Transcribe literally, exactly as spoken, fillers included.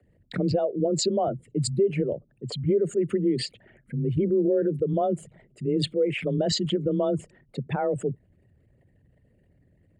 Comes out once a month. It's digital. It's beautifully produced. From the Hebrew word of the month to the inspirational message of the month to powerful